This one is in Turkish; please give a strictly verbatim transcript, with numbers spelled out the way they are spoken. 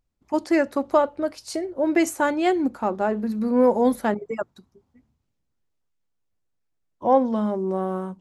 Potaya topu atmak için on beş saniyen mi kaldı? Hayır, biz bunu on saniyede yaptık. Allah Allah.